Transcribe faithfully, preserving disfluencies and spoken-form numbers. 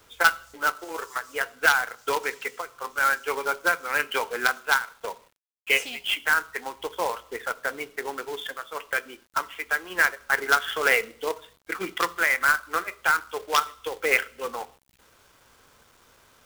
una forma di azzardo, perché poi il problema del gioco d'azzardo non è il gioco, è l'azzardo, che sì. è eccitante, molto forte, esattamente come fosse una sorta di anfetamina a rilascio lento, per cui il problema non è tanto quanto perdono,